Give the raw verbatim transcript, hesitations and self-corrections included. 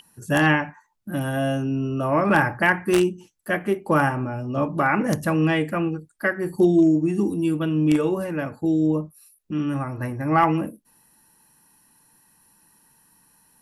Thực ra à, nó là các cái các cái quà mà nó bán ở trong ngay trong các cái khu, ví dụ như Văn Miếu hay là khu ừ, Hoàng Thành Thăng Long ấy.